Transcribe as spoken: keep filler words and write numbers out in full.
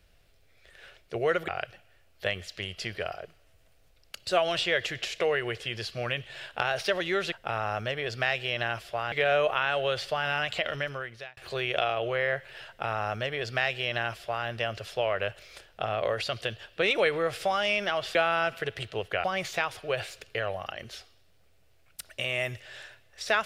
The Word of God. Thanks be to God. So I want to share a true story with you this morning. Uh, several years ago, uh, maybe it was Maggie and I flying ago, I was flying out. I can't remember exactly uh, where. Uh, maybe it was Maggie and I flying down to Florida uh, or something. But anyway, we were flying, I was God for the people of God, flying Southwest Airlines. And South